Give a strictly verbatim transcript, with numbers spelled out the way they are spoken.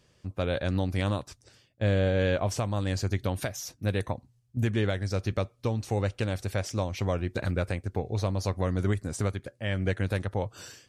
än någonting annat. Eh, av samma anledning som jag tyckte om F E S när det kom. Det blev verkligen så att, typ, att de två veckorna efter F E S launch så var det typ det enda jag tänkte på. Och samma sak var det med The Witness. Det var typ det enda jag kunde tänka på.